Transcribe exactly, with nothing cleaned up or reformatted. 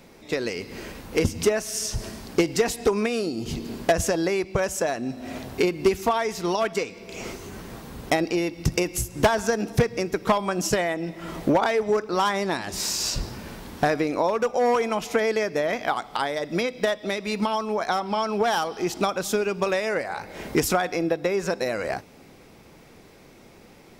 Actually, it's just, it just to me, as a lay person, it defies logic. And it, it doesn't fit into common sense. Why would Lynas, having all the ore in Australia there, I admit that maybe Mount, uh, Mount Weld is not a suitable area. It's right in the desert area.